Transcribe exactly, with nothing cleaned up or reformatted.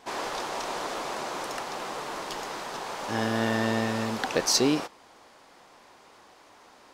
And let's see.